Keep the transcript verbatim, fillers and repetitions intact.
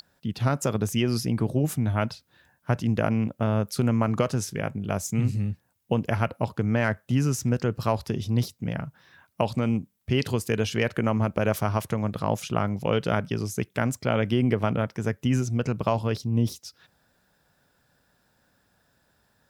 Die Tatsache, dass Jesus ihn gerufen hat, hat ihn dann äh, zu einem Mann Gottes werden lassen. Mhm. Und er hat auch gemerkt, dieses Mittel brauchte ich nicht mehr. Auch einen Petrus, der das Schwert genommen hat bei der Verhaftung und draufschlagen wollte, hat Jesus sich ganz klar dagegen gewandt und hat gesagt, dieses Mittel brauche ich nicht.